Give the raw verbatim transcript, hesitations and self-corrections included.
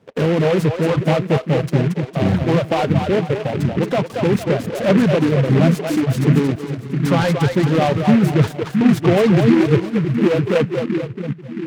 Illinois is a four and five football team. Uh, we're a five and four football team. Look how close that is. Everybody in the West seems to be trying to figure out who's, the, who's going to be the, the, the, the